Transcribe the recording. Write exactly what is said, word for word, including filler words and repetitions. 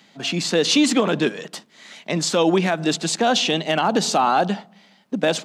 But she says she's going to do it. And so we have this discussion, and I decide the best